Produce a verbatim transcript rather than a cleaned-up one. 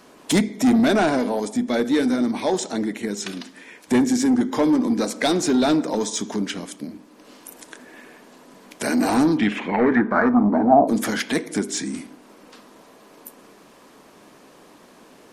Gib die Männer heraus, die bei dir in deinem Haus angekehrt sind, denn sie sind gekommen, um das ganze Land auszukundschaften. Da nahm die Frau die beiden Männer und versteckte sie.